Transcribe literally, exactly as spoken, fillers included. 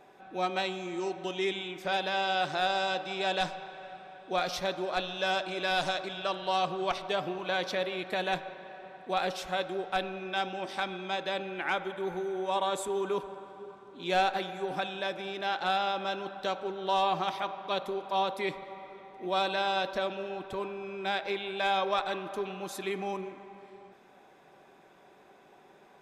ومن يضلل فلا هادي له، وأشهد أن لا إله إلا الله وحده لا شريك له، وأشهد أن محمدًا عبده ورسوله. يا أيها الذين آمنوا اتقوا الله حق تقاته ولا تموتن إلا وأنتم مسلمون.